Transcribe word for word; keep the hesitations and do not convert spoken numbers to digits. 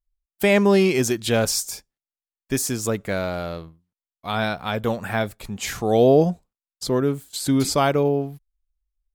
family? Is it just this is like a I I don't have control sort of suicidal